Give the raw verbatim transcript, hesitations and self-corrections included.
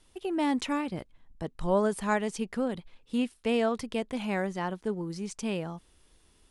Shaggy Man tried it, but pull as hard as he could, he failed to get the hairs out of the Woozy's tail.